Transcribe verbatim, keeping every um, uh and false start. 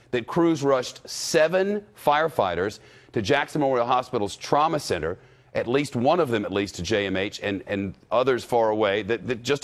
that crews rushed seven firefighters to Jackson Memorial Hospital's trauma center, at least one of them at least to J M H, and, and others far away, that, that just